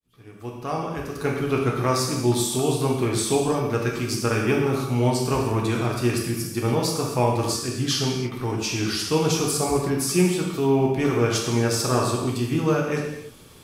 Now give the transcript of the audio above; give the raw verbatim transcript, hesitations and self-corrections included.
Вот там этот компьютер как раз и был создан, то есть собран для таких здоровенных монстров вроде ар ти экс тридцать девяносто, Founders Edition и прочие. Что насчет самой тридцать семьдесят, то первое, что меня сразу удивило, это